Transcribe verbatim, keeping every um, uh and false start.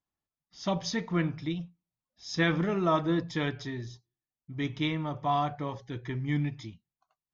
Subsequently, several other churches became a part of the community.